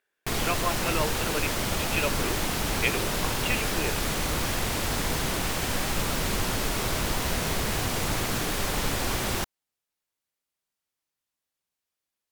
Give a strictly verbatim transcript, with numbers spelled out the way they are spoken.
పాత్రలు అవసరమని సూచించినప్పుడు నేను ఆశ్చర్యపోయాను.